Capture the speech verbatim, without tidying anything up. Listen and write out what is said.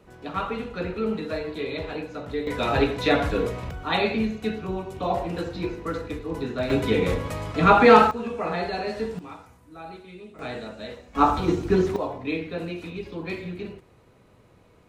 यहाँ पे जो करिकुलम डिजाइन किया गया हर एक सब्जेक्ट का हर एक चैप्टर आईआईटीज के थ्रू टॉप इंडस्ट्री एक्सपर्ट्स के थ्रू डिजाइन किया गया है। यहाँ पे आपको जो पढ़ाया जा रहा है सिर्फ मार्क्स लाने के लिए नहीं पढ़ाया जाता है, आपकी स्किल्स को अपग्रेड करने के लिए, सो दैट यू कैन